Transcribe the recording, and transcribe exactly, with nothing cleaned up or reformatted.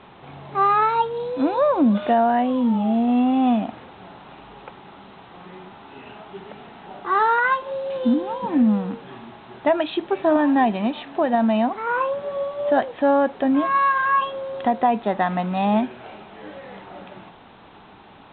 うん、かわいいね。うん。ダメ、尻尾触らないでね。尻尾はダメよ。そ、そーっとね。叩いちゃダメね。